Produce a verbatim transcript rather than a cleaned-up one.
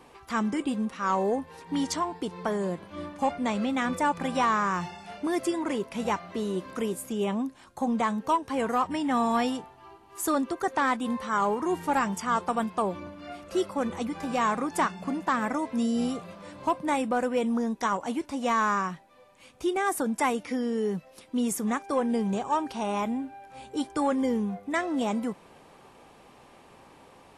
ทำด้วยดินเผามีช่องปิดเปิดพบในแม่น้ำเจ้าพระยาเมื่อจิ้งหรีดขยับปีกกรีดเสียงคงดังก้องไพเราะไม่น้อยส่วนตุ๊กตาดินเผารูปฝรั่งชาวตะวันตกที่คนอยุธยารู้จักคุ้นตารูปนี้พบในบริเวณเมืองเก่าอยุธยาที่น่าสนใจคือมีสุนัขตัวหนึ่งในอ้อมแขนอีกตัวหนึ่งนั่งแหงนอยู่